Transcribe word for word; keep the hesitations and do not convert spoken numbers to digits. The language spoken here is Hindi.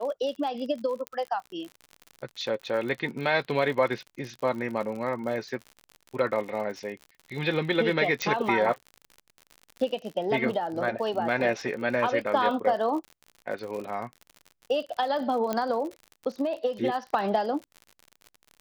तो एक मैगी के दो टुकड़े काफ़ी है। अच्छा, अच्छा, लेकिन मैं तुम्हारी बात इस इस बार नहीं मानूँगा, मैं इसे पूरा डाल रहा हूँ ऐसे ही, क्योंकि मुझे लंबी-लंबी ठीक है, मैगी अच्छी अच्छा लगती है मान यार। ठीक है, ठीक है, ठीक है, लंबी डाल दो, मैंने कोई बात मैंने नहीं। ऐसे मैंने अब ऐसे ही एक डाल दिया काम पूरा, करो, एज़ अ होल हाँ, एक अलग भगोना लो, उसमें एक जी, ग्लास पानी डालो।